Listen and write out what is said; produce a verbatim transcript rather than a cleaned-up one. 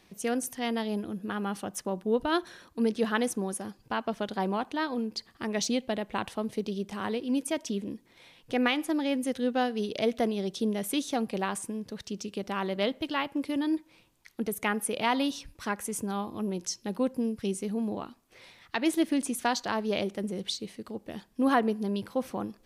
Nationstrainerin und Mama von zwei Buben und mit Johannes Moser, Papa von drei Mottler und engagiert bei der Plattform für digitale Initiativen. Gemeinsam reden sie darüber, wie Eltern ihre Kinder sicher und gelassen durch die digitale Welt begleiten können und das Ganze ehrlich, praxisnah und mit einer guten Prise Humor. Ein bisschen fühlt es sich fast an wie eine Elternselbsthilfegruppe, nur halt mit einem Mikrofon.